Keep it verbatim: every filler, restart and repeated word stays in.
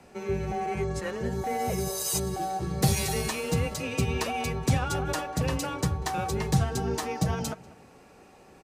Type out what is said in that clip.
चलते मेरे ये गीत याद रखना कभी अलविदा।